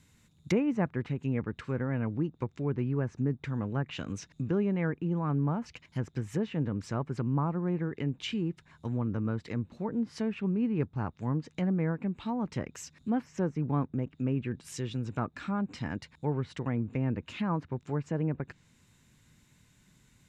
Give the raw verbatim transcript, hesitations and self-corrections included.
Days after taking over Twitter and a week before the U S midterm elections, billionaire Elon Musk has positioned himself as a moderator-in-chief of one of the most important social media platforms in American politics. Musk says he won't make major decisions about content or restoring banned accounts before setting up a